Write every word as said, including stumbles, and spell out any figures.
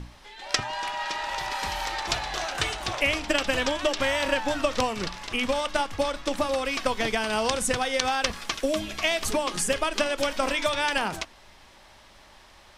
Entra a telemundo p r punto com y vota por tu favorito, que el ganador se va a llevar un Xbox de parte de Puerto Rico Gana.